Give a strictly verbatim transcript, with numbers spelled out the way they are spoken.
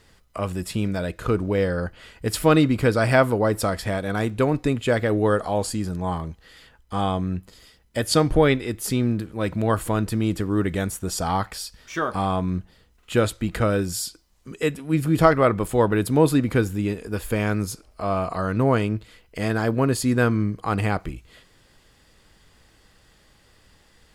of the team that I could wear. It's funny because I have a White Sox hat, and I don't think, Jack, I wore it all season long. Um, at some point, it seemed like more fun to me to root against the Sox. Sure. Um, just because it we've we talked about it before, but it's mostly because the the fans uh, are annoying, and I want to see them unhappy.